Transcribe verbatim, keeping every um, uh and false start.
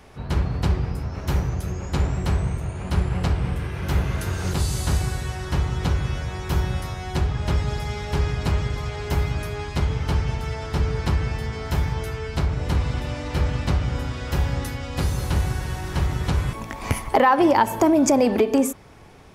Ravi అస్తమించని British